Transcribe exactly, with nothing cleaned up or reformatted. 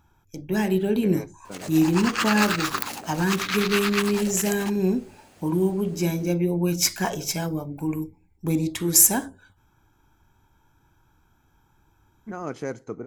Eddwaliro lino ly'erimu ku abo abantu gye beenyumirizaamu olw'obujjanjabi obw'ekika ekya waggulu bwe lituusa.